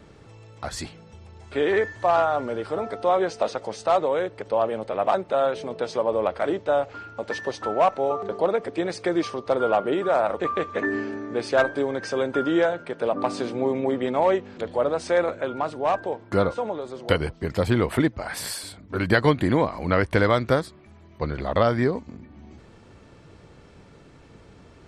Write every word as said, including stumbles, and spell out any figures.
así. ¿Qué, pa? Me dijeron que todavía estás acostado, ¿eh? Que todavía no te levantas, no te has lavado la carita, no te has puesto guapo. Recuerda que tienes que disfrutar de la vida. Desearte un excelente día, que te la pases muy, muy bien hoy. Recuerda ser el más guapo. Claro, somos los dos guapos. Te despiertas y lo flipas. El día continúa. Una vez te levantas, pones la radio,